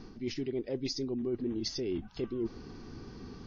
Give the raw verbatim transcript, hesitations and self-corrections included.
be shooting in every single movement you see, keeping you